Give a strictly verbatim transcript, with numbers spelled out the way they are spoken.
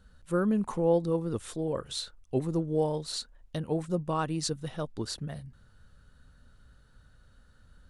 Vermin crawled over the floors, over the walls, and over the bodies of the helpless men.